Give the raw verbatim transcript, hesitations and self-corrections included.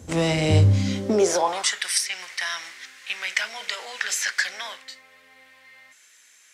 ומזרונים שתופסים אותם, אם הייתה מודעות לסכנות.